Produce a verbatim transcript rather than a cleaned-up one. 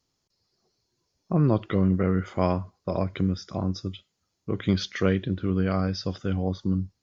"I'm not going very far," the alchemist answered, looking straight into the eyes of the horseman.